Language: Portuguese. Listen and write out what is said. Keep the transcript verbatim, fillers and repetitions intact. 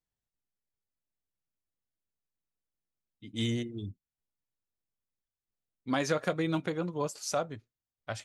E, mas eu acabei não pegando gosto, sabe? Acho